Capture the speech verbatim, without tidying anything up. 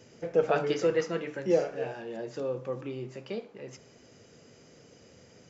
Okay, so there's no difference. Yeah, yeah, yeah. So probably it's okay. It's